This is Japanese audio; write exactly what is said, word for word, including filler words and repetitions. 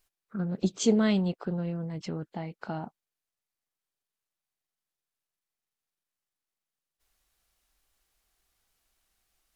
あの、一枚肉のような状態か、